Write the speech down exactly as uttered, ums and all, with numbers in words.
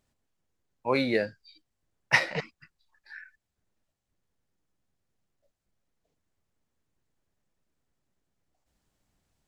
Olha,